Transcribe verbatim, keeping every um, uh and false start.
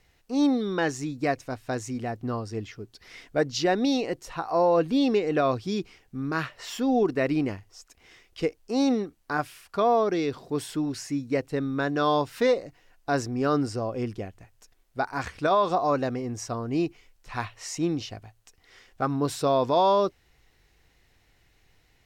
این مزیت و فضیلت نازل شد و جمیع تعالیم الهی محصور در این است که این افکار خصوصیت منافع از میان زائل گردد و اخلاق عالم انسانی تحسین شود و مساوات